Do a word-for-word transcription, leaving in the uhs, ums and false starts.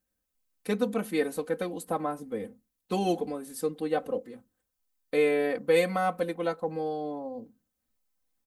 ¿Qué tú prefieres o qué te gusta más ver? Tú, como decisión tuya propia. Eh, ¿ve más películas como